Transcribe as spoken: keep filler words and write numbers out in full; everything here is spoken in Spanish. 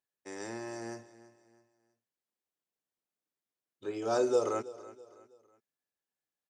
Eh, Rivaldo Ronaldo.